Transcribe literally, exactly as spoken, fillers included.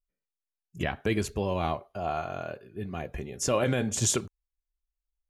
Yeah, biggest blowout uh, in my opinion. So, and then just